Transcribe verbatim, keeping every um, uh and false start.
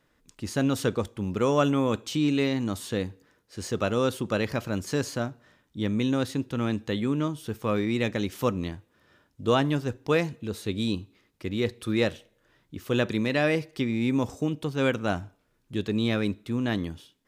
Quizás no se acostumbró al nuevo Chile, no sé. Se separó de su pareja francesa y en mil novecientos noventa y uno se fue a vivir a California. Dos años después lo seguí, quería estudiar. Y fue la primera vez que vivimos juntos de verdad. Yo tenía veintiún años.